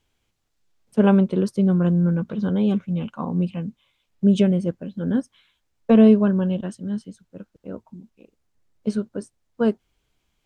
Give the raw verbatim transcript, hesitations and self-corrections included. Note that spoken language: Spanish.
Solamente lo estoy nombrando en una persona y al fin y al cabo migran millones de personas, pero de igual manera se me hace súper feo, como que eso pues puede